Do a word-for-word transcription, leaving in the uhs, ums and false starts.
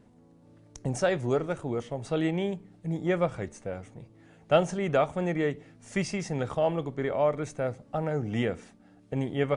en sy woorde gehoorsaam, sal jy nie in die ewigheid sterf nie. Dan sal die dag wanneer jy fisies en liggaamlik op hierdie aarde sterf, aanhou leef in die ewigheid.